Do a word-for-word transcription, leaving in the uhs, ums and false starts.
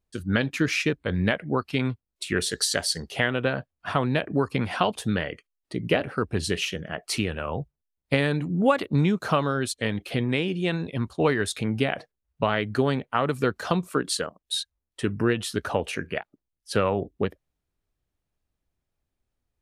of mentorship and networking to your success in Canada, how networking helped Meg to get her position at T and O, and what newcomers and Canadian employers can get by going out of their comfort zones to bridge the culture gap. So with